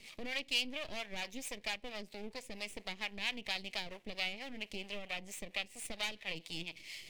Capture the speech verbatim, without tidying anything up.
उन्होंने केंद्र और राज्य सरकार पर मजदूरों को समय से बाहर ना निकालने का आरोप लगाया है। उन्होंने केंद्र और राज्य सरकार से सवाल खड़े किए हैं।